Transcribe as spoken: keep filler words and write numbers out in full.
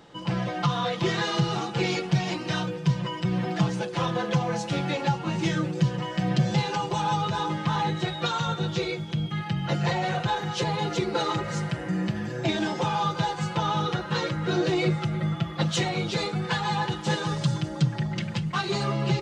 Are you keeping up? Cause the Commodore is keeping up with you. In a world of high technology and ever-changing moves. In a world that's full of make-believe and changing attitudes. Are you keeping